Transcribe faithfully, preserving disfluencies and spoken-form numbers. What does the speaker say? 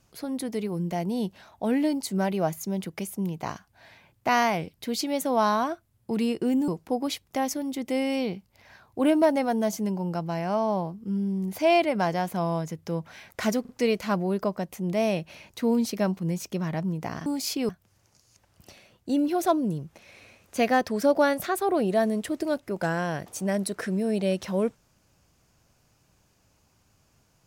손주들이 온다니 얼른 주말이 왔으면 좋겠습니다. 딸, 조심해서 와. 우리 은우 보고 싶다 손주들. 오랜만에 만나시는 건가 봐요. 음, 새해를 맞아서 이제 또 가족들이 다 모일 것 같은데 좋은 시간 보내시기 바랍니다. 시우. 임효섭님. 제가 도서관 사서로 일하는 초등학교가 지난주 금요일에 겨울